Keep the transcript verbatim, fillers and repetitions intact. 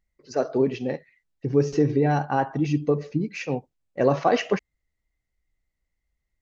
dos atores, né? Se você vê a, a atriz de Pulp Fiction, ela faz